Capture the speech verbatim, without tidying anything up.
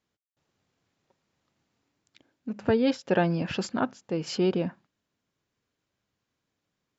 на твоей стороне шестнадцатая серия